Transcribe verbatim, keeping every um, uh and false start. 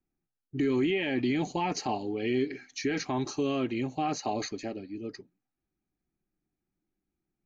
柳叶鳞花草为爵床科鳞花草属下的一个种。